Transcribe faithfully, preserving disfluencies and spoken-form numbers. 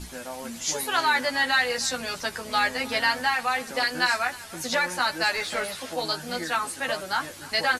Şu sıralarda neler yaşanıyor takımlarda? Gelenler var, gidenler var. Sıcak saatler yaşıyoruz futbol adına, transfer adına. Neden